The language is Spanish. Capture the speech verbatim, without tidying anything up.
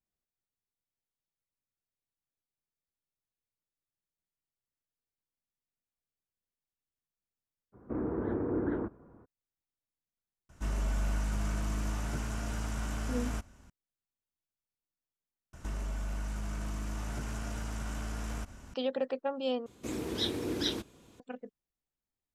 Que yo creo que también,